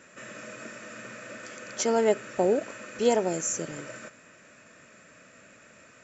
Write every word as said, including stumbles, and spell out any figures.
человек паук первая серия